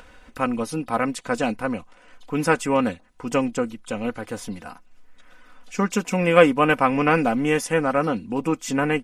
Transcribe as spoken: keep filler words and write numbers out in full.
한 것은 바람직하지 않다며 군사 지원에 부정적 입장을 밝혔습니다. 숄츠 총리가 이번에 방문한 남미의 세 나라는 모두 지난해